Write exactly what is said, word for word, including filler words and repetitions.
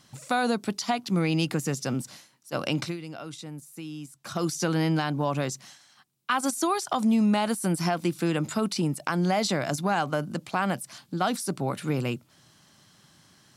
further protect marine ecosystems, so including oceans, seas, coastal and inland waters. As a source of new medicines, healthy food and proteins and leisure as well, the, the planet's life support really.